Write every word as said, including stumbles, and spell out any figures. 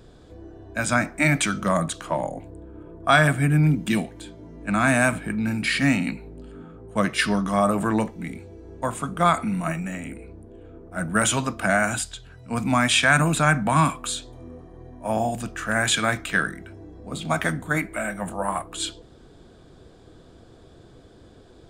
as I answer God's call. I have hidden in guilt, and I have hidden in shame, quite sure God overlooked me or forgotten my name. I'd wrestle the past, and with my shadows I'd box. All the trash that I carried was like a great bag of rocks.